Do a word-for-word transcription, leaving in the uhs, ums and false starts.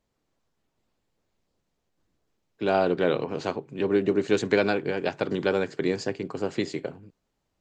Claro, claro. O sea, yo, pre- yo prefiero siempre ganar, gastar mi plata en experiencias que en cosas físicas.